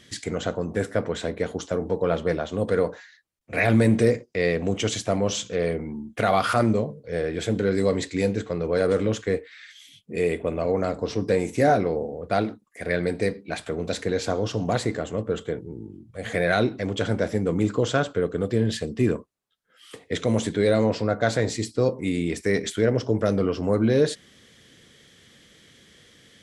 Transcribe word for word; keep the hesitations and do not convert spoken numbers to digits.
que nos acontezca, pues hay que ajustar un poco las velas, ¿no? Pero realmente eh, muchos estamos eh, trabajando. Eh, yo siempre les digo a mis clientes cuando voy a verlos que eh, cuando hago una consulta inicial o tal, que realmente las preguntas que les hago son básicas, ¿no? Pero es que en general hay mucha gente haciendo mil cosas pero que no tienen sentido. Es como si tuviéramos una casa, insisto, y este, estuviéramos comprando los muebles